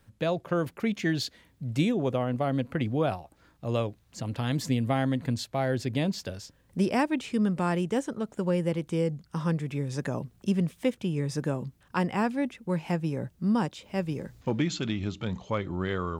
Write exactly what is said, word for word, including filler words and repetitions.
bell curve creatures deal with our environment pretty well, although sometimes the environment conspires against us. The average human body doesn't look the way that it did one hundred years ago, even fifty years ago. On average, we're heavier, much heavier. Obesity has been quite rare